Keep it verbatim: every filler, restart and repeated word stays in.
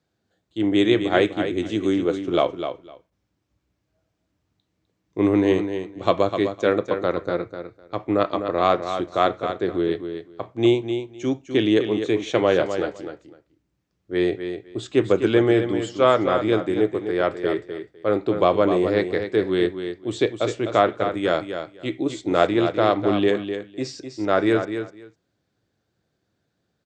कि मेरे भाई की भेजी हुई वस्तु लाओ। उन्होंने बाबा के चरण पकड़कर अपना अपराध स्वीकार करते हुए अपनी चूक के लिए उनसे क्षमा याचना की। वे उसके बदले में दूसरा नारियल देने को तैयार थे, परंतु बाबा ने यह कहते हुए उसे अस्वीकार कर दिया कि उस नारियल का मूल्य इस नारियल